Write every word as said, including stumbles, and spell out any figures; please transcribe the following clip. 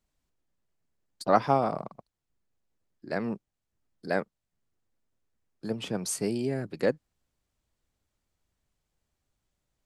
بصراحة لم لم لم شمسية بجد.